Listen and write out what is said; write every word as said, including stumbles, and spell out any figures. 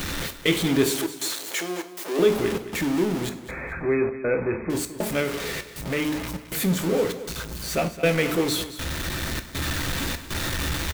making this too liquid, too loose, with uh, the full softener, make things worse. Sometimes it causes